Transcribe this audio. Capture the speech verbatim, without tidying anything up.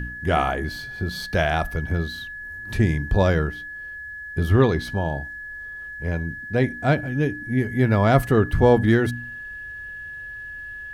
guys, his staff and his team players is really small. And they, I, they, you, you know, after twelve years,